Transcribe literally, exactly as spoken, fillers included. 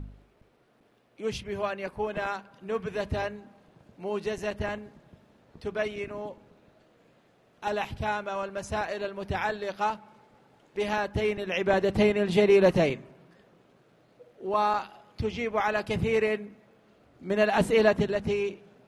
يشبه أن يكون نبذة موجزة تبين الأحكام والمسائل المتعلقة بهاتين العبادتين الجليلتين، وتجيب على كثير من الأسئلة التي